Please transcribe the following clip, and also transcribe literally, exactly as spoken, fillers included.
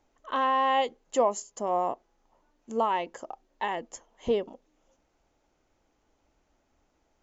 I just uh, like at him.